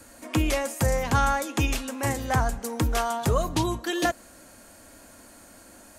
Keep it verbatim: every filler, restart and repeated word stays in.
कि ऐसे high heel में ला दूंगा जो भूख लग